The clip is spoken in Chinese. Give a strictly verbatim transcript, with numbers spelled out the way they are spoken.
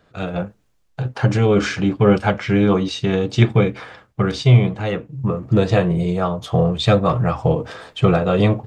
呃，他只有实力，或者他只有一些机会或者幸运，他也不不能像你一样从香港然后就来到英国。